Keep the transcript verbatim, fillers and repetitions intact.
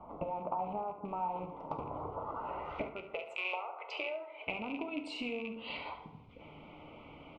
And I have my fabric that's marked here, and I'm going to